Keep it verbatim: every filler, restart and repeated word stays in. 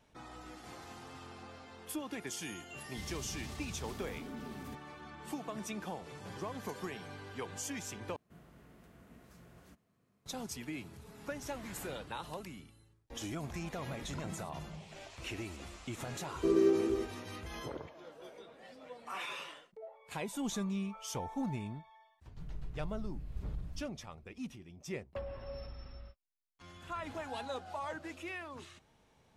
做对的事，你就是地球队。富邦金控 ，Run for Green， 永续行动。召集令，分享绿色，拿好礼。只用第一道麦汁酿造 ，Killing 一番炸。台塑生医守护您。Yamalu， 正常的一体零件。太会玩了 ，Barbecue。